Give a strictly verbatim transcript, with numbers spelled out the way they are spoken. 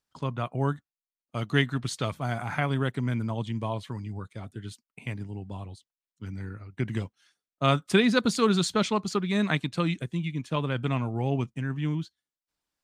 club dot org. A great group of stuff. I, I highly recommend the Nalgene bottles for when you work out. They're just handy little bottles, and they're uh, good to go. Uh, today's episode is a special episode again. I can tell you, I think you can tell that I've been on a roll with interviews.